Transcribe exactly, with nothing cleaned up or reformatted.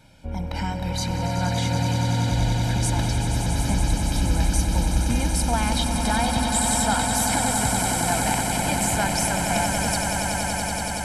and pampers you with luxury, presenting Infiniti Q X four. Newsflash, dieting sucks. Tell us if you didn't know that. It sucks so bad.